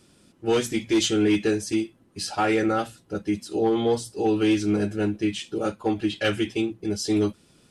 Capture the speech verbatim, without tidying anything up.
Voice dictation latency is high enough that it's almost always an advantage to accomplish everything in a single